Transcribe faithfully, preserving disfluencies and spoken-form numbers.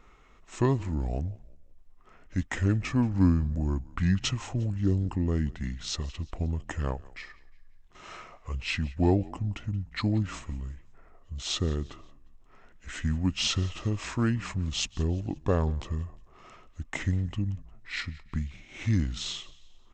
Further on, he came to a room where a beautiful young lady sat upon a couch, and she welcomed him joyfully and said, if he would set her free from the spell that bound her, the kingdom should be his,